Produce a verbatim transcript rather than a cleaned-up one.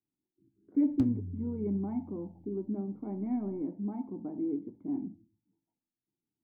Christened Julian Michael, he was known primarily as Michael by the age of ten.